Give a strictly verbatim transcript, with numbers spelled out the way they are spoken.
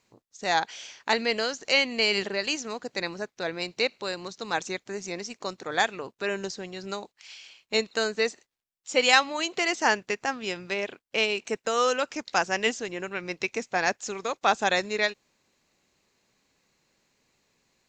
O sea, al menos en el realismo que tenemos actualmente podemos tomar ciertas decisiones y controlarlo, pero en los sueños no. Entonces, sería muy interesante también ver eh, que todo lo que pasa en el sueño normalmente que es tan absurdo pasará en mi realidad.